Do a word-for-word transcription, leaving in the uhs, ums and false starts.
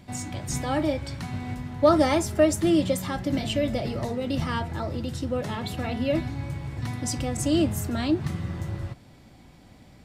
Let's get started. Well guys, firstly you just have to make sure that you already have L E D keyboard apps right here. As you can see, it's mine.